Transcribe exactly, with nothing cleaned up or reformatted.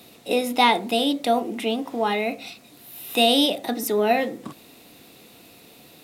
is that they don't drink water. They absorb